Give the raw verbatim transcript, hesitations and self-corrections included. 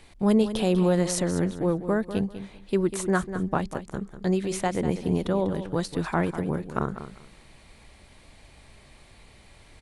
When he came where the servants were working, he would snap and bite at them, and if he said anything at all, it was to hurry the work on.